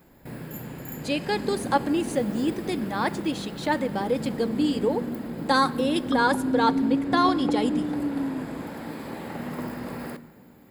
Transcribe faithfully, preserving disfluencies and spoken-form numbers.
जेकर तुस अपनी संगीत ते नाच दी शिक्षा दे बारे च गंभीर ओ, तां एह् क्लास प्राथमिकता होनी चाहिदी।